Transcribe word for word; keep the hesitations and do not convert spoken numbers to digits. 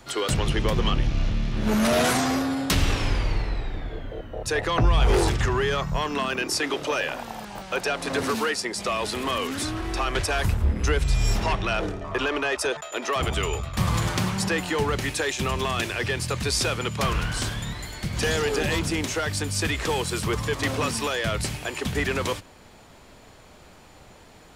To us once we've got the money. Take on rivals in career, online, and single player. Adapt to different racing styles and modes. Time attack, drift, hot lap, eliminator, and driver duel. Stake your reputation online against up to seven opponents. Tear into eighteen tracks and city courses with fifty plus layouts and compete in over